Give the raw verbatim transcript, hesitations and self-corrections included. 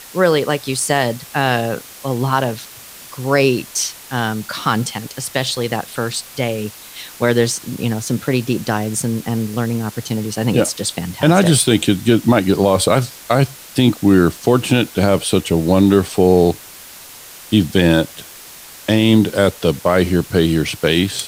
really, like you said, uh, a lot of great um, content, especially that first day where there's, you know, some pretty deep dives and, and learning opportunities. I think yeah. it's just fantastic. And I just think it get, might get lost. I I think we're fortunate to have such a wonderful event aimed at the buy here, pay here space.